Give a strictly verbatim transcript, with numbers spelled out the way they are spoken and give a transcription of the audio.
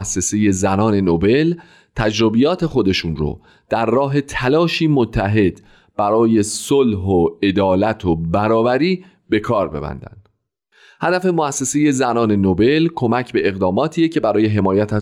مؤسسه زنان نوبل تجربیات خودشون رو در راه تلاشی متحد برای صلح و عدالت و برابری به کار ببندن. هدف مؤسسه زنان نوبل کمک به اقداماتیه که برای حمایت از